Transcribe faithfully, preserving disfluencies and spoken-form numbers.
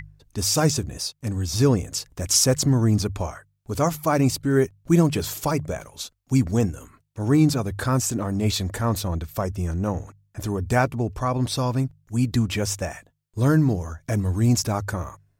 decisiveness, and resilience that sets Marines apart. With our fighting spirit, we don't just fight battles, we win them. Marines are the constant our nation counts on to fight the unknown. And through adaptable problem solving, we do just that. Learn more at marines dot com.